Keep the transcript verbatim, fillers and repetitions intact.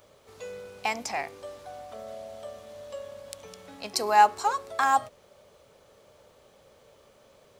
Enter. It will pop up